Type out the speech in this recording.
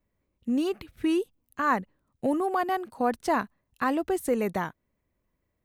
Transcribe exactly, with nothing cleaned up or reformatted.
ᱱᱤᱴ fee ᱟᱨ ᱚᱱᱩᱢᱟᱹᱱᱟᱱ ᱠᱷᱚᱨᱪᱟ ᱟᱞᱚᱯᱮ ᱥᱮᱞᱮᱫᱟ ᱾